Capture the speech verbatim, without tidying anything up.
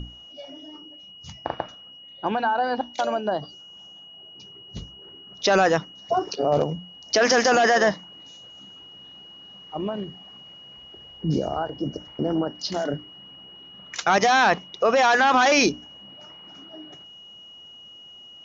अमन आ रहा है, मेरे बंदा है। चल आजा, चल चल चल आजा आजा। अमन यार कितने मच्छर। आजा, ओबे आना भाई।